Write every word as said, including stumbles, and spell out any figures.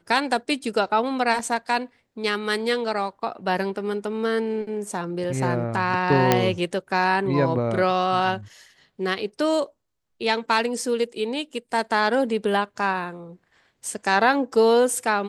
kan, tapi juga kamu merasakan nyamannya ngerokok bareng teman-teman sambil Iya, betul. santai gitu kan, Iya, Mbak. ngobrol. Mm-mm. Nah, itu yang paling sulit ini kita taruh di belakang. Sekarang goals kamu